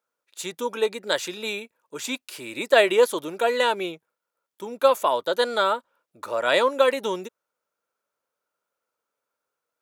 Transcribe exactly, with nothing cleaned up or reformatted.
चिंतूंक लेगीत नाशिल्ली अशी खेरीत आयडिया सोदून काडल्या आमी. तुमकां फावता तेन्ना घरा येवन गाडी धुंवन दितां.